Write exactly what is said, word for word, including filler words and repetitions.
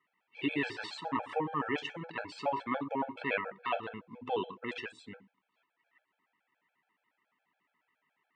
He is the son of former Richmond and South Melbourne player Alan "Bull" Richardson.